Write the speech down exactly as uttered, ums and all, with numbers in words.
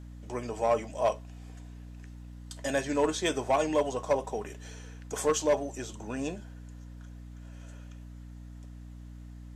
bring the volume up. And as you notice here, the volume levels are color coded. The first level is green,